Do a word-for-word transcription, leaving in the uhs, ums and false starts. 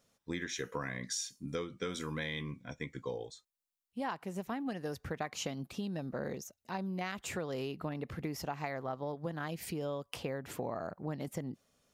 leadership ranks. Those, those remain, I think, the goals. Yeah, because if I'm one of those production team members, I'm naturally going to produce at a higher level when I feel cared for, when it's an